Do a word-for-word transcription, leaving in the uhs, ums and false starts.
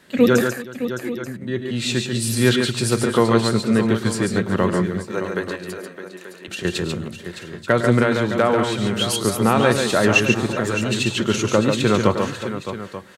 Trud, ja, ja, trud, trud, trud. Jakiś, jakiś zwierz chce cię zaatakować, no to najpierw jest jednak wrogiem, zanim będzie przyjacielem. W każdym razie udało się mi wszystko znaleźć, a już kiedy pokazaliście, czego szukaliście, no to